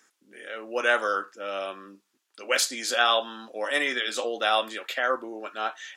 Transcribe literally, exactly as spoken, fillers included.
whatever, um, the Westies album or any of his old albums, you know, Caribou and whatnot,